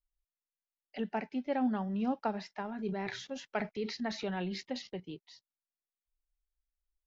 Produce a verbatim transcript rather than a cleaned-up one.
El partit era una unió que abastava diversos partits nacionalistes petits.